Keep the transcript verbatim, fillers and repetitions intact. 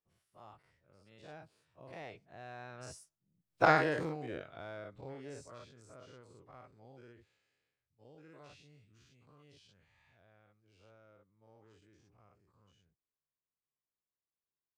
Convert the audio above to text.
Okej. Okay. Tak jak mówię, e, bo jest właśnie starszy pan młody, młody właśnie już niekoniecznie, e, że mogę być pan